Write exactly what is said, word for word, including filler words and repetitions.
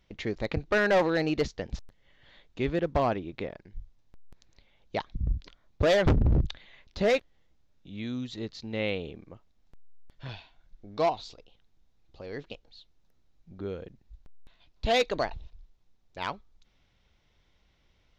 In truth, I can burn over any distance. Give it a body again. Yeah. Player, take... Use its name. Gosly. Player of games. Good. Take a breath. Now.